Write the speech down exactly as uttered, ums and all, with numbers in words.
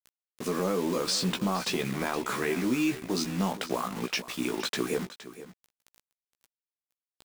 The role of Saint Martin Malgré Lui was not one which appealed to him.